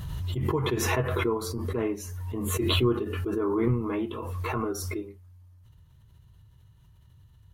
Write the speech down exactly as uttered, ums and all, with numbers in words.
He put his head close in place and secured it with a ring made of camel skin.